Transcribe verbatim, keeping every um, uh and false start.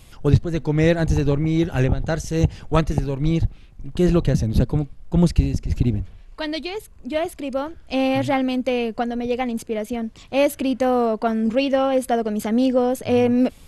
o después de comer, antes de dormir, al levantarse o antes de dormir? ¿Qué es lo que hacen? O sea, ¿cómo, cómo es, que, es que escriben? Cuando yo, es, yo escribo, es realmente cuando me llega la inspiración. He escrito con ruido, he estado con mis amigos, eh,